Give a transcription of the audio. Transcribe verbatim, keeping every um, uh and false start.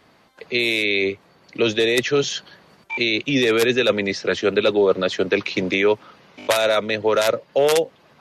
eh, los derechos eh, y deberes de la administración de la gobernación del Quindío para mejorar o